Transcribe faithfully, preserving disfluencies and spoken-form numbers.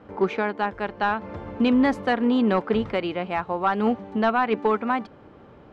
કુશળતા કરતાં નિમ્ન સ્તરની નોકરી કરી રહ્યા હોવાનું નવા રિપોર્ટમાં